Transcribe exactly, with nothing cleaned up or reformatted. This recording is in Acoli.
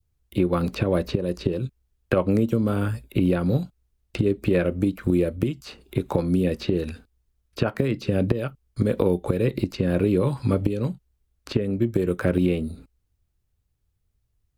i wang cawa acel acel, dok ng'ico ma i yamo tye pyera abic wi abic i kom mia acel. Cakke i ceng adek me o kwede i ceng aryo mabino, ceng bedo ka ryeny.